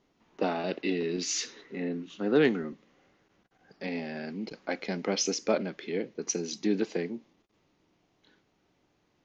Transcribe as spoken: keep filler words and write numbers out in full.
that is in my living room. And I can press this button up here that says do the thing.